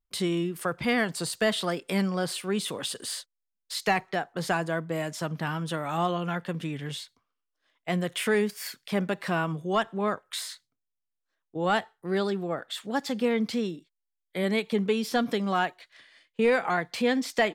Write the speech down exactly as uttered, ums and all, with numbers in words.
to, for parents especially, endless resources stacked up beside our bed sometimes or all on our computers. And the truth can become what works. What really works? What's a guarantee? And it can be something like, here are ten statements